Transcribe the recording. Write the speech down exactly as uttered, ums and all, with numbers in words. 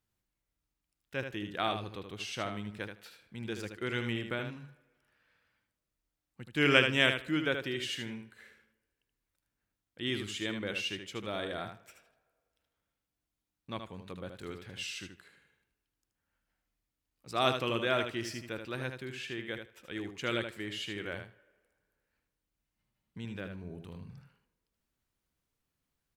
Te tégy álhatatossá minket mindezek örömében, hogy tőled nyert küldetésünk, a jézusi emberség csodáját naponta betölthessük. Az általad elkészített lehetőséget a jó cselekvésére minden módon.